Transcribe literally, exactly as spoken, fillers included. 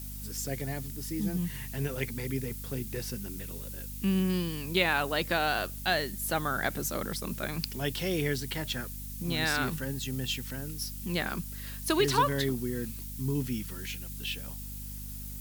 the second half of the season, mm-hmm. and that like maybe they played this in the middle of it. Mm, yeah, like a a summer episode or something. Like, hey, here's a catch up. You yeah. see your friends, you miss your friends. Yeah. So we here's talked. a very weird movie version of the show.